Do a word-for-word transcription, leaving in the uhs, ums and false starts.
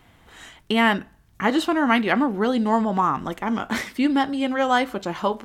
And I just want to remind you, I'm a really normal mom. Like I'm a, if you met me in real life, which I hope